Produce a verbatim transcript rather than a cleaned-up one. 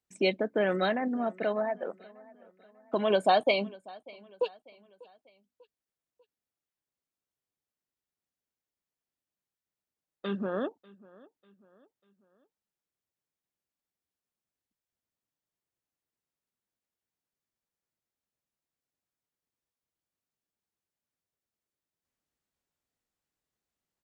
cierto, tu hermana no ha probado. ¿Cómo los hacen? Ujú.